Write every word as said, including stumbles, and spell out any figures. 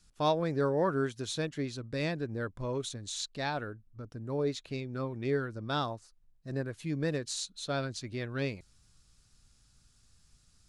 Following their orders, the sentries abandoned their posts and scattered, but the noise came no nearer the mouth, and in a few minutes silence again reigned.